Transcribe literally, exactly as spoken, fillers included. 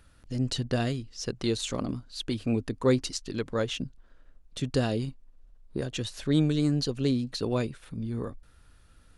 "Then today," said the astronomer, speaking with the greatest deliberation, "today we are just three millions of leagues away from Europe."